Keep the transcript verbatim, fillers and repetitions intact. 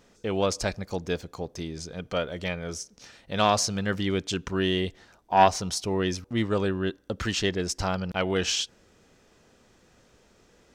it was technical difficulties. But again, it was an awesome interview with Jabri, awesome stories. We really re- appreciated his time, and I wish